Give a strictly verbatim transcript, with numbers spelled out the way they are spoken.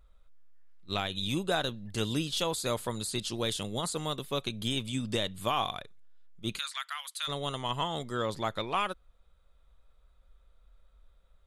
Like, you got to delete yourself from the situation once a motherfucker give you that vibe. Because like I was telling one of my homegirls, like a lot of